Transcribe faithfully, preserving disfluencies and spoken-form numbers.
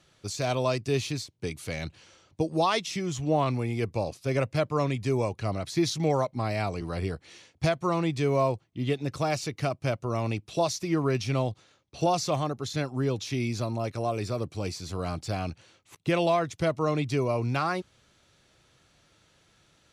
The satellite dishes, big fan. But why choose one when you get both? They got a pepperoni duo coming up. See, this is more up my alley right here. Pepperoni duo, you're getting the classic cup pepperoni, plus the original, plus one hundred percent real cheese, unlike a lot of these other places around town. Get a large pepperoni duo, nine...